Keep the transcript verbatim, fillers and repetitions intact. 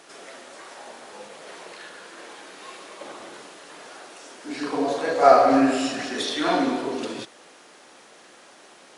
Je commencerai par une suggestion, une proposition.